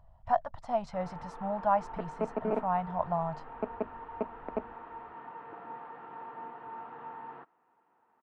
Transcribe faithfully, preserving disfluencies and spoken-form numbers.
Cut the potatoes into small diced pieces and fry in hot lard.